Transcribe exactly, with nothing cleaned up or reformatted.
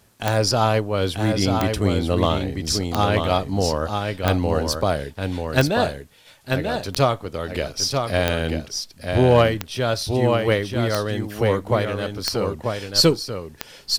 As I was reading As between was the reading lines, between the I, lines got more I got and more, more inspired and more inspired. And, and I got to talk with our I guest. To talk and, with our guest. And boy, just boy, you wait, we are in for quite an episode. Quite an episode. So,